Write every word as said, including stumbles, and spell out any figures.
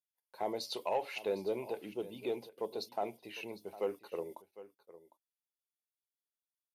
kam es zu Aufständen der überwiegend protestantischen Bevölkerung.